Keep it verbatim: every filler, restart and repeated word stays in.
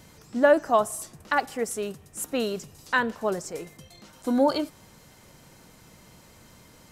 Low cost, accuracy, speed and quality. For more information